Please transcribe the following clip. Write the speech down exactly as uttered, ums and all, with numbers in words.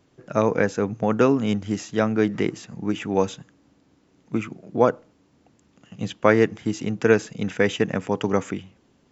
out as a model in his younger days which was which what inspired his interest in fashion and photography